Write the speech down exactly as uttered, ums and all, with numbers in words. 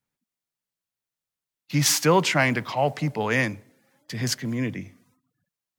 He's still trying to call people in to his community.